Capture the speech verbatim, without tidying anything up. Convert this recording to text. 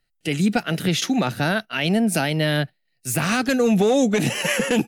der liebe André Schumacher einen seiner sagenumwogenen